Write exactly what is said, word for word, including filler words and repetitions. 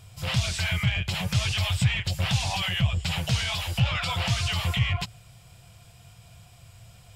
szemed nagyon szép, a hajad olyan boldog vagyok én.